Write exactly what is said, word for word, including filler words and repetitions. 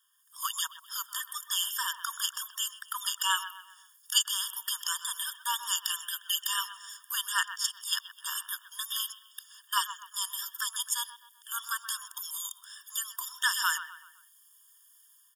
hội nhập, hợp tác quốc tế và công nghệ thông tin, công nghệ cao. Vị thế của kiểm toán nhà nước đang ngày càng được đề cao, quyền hạn trách nhiệm đã được nâng lên. Đảng, nhà nước và nhân dân luôn quan tâm ủng hộ nhưng cũng đòi hỏi